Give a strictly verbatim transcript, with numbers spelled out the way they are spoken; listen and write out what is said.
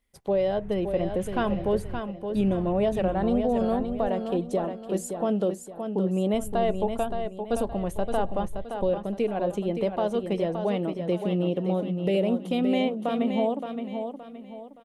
pueda de diferentes campos y no me voy a cerrar a ninguno para que ya pues cuando culmine esta época pues o como esta etapa poder continuar al siguiente paso que ya es bueno definir, ver en qué me va mejor